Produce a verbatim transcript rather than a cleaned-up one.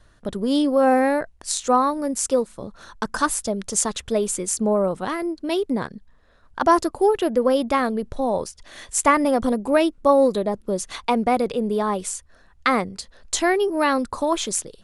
But we were strong and skillful, accustomed to such places, moreover, and made none. About a quarter of the way down we paused, standing upon a great boulder that was embedded in the ice, and, turning round cautiously,